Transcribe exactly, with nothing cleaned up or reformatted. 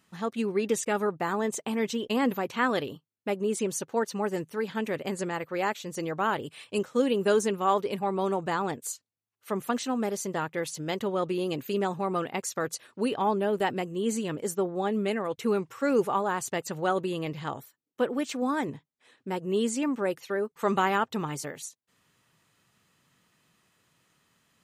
will help you rediscover balance, energy, and vitality. Magnesium supports more than three hundred enzymatic reactions in your body, including those involved in hormonal balance. From functional medicine doctors to mental well-being and female hormone experts, we all know that magnesium is the one mineral to improve all aspects of well-being and health. But which one? Magnesium Breakthrough from Bioptimizers.